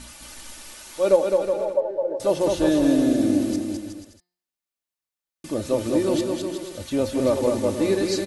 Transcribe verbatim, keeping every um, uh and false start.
Bueno, nosotros en Estados Unidos, las Chivas fueron a jugar con Tigres.